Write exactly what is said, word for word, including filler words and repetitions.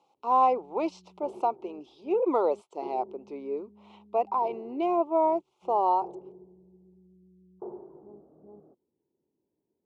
I wished for something humorous to happen to you, but I never thought